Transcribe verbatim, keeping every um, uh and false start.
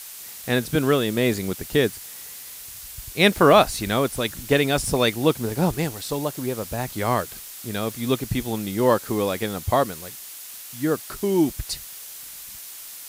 And it's been really amazing with the kids. And for us, you know, it's like getting us to like look and be like, oh man, we're so lucky we have a backyard. You know, if you look at people in New York who are like in an apartment, like you're cooped.